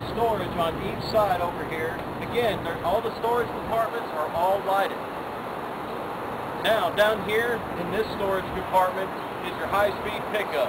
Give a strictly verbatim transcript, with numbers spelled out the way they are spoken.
storage on each side over here. Again, all the storage compartments are all lighted. Now, down here in this storage compartment is your high-speed pickup.